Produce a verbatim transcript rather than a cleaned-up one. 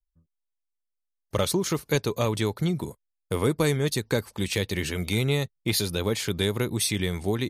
Прослушав эту аудиокнигу, вы поймете, как включать режим гения и создавать шедевры усилием воли